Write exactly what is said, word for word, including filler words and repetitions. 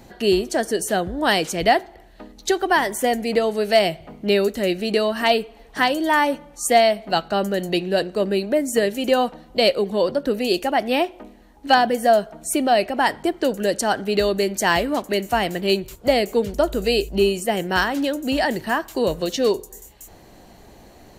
ký cho sự sống ngoài trái đất. Chúc các bạn xem video vui vẻ. Nếu thấy video hay, hãy like, share và comment bình luận của mình bên dưới video để ủng hộ Top Thú Vị các bạn nhé. Và bây giờ, xin mời các bạn tiếp tục lựa chọn video bên trái hoặc bên phải màn hình để cùng Top Thú Vị đi giải mã những bí ẩn khác của vũ trụ.